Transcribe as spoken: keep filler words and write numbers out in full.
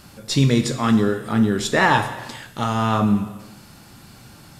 teammates on your on your staff. Um,